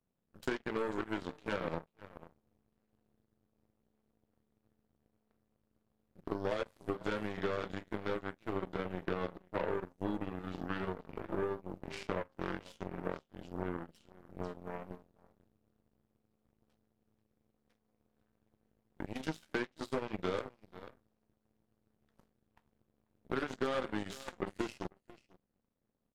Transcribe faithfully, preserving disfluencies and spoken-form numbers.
taking over his account the life of a demigod. You can never kill a demigod. The power of voodoo is real, and the world will be shocked very soon about these words. Lord Rama. Did he just fake his own death? There's got to be official